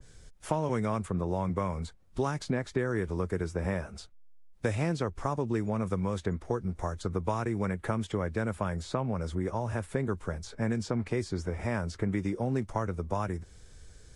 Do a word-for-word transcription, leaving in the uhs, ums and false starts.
Following on from the long bones, Black's next area to look at is the hands. The hands are probably one of the most important parts of the body when it comes to identifying someone, as we all have fingerprints, and in some cases the hands can be the only part of the body